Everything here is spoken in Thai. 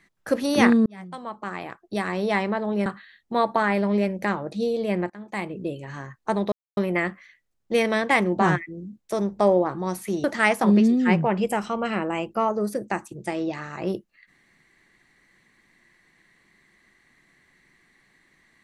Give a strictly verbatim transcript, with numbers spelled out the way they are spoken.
คือพี่อือะย้ายตอนมมปลายอะย้ายย้ายมาโรงเรียนมปลายโรงเรียนเก่าที่เรียนมาตั้งแต่เด็กๆอะค่ะเอาตรงๆเลยนะเรียนมาตั้งแต่อนุบาลค่ะจนโตอะมสี่สุดท้ายสออืงปีสุดมท้ายก่อนที่จะเข้ามหาลัยก็รู้สึกตัดสินใจย้าย